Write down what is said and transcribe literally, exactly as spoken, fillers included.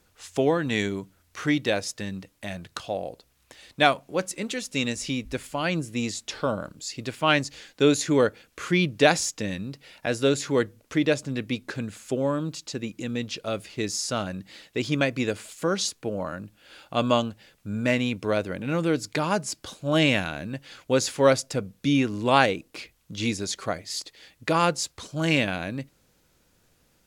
foreknew, predestined, and called. Now, what's interesting is he defines these terms. He defines those who are predestined as those who are predestined to be conformed to the image of his Son, that he might be the firstborn among many brethren. In other words, God's plan was for us to be like Jesus Christ. God's plan